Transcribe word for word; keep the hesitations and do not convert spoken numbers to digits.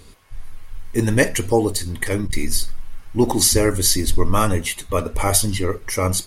In the metropolitan counties, local services were managed by the Passenger Transport